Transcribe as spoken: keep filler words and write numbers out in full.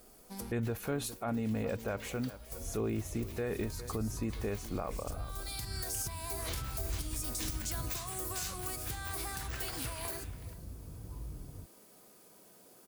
In the first anime adaptation, Zoisite is Kunsite's lover.